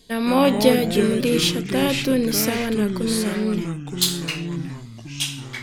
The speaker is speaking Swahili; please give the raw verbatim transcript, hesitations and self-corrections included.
na moja jumlisha tatu ni sawa na kumi na nne.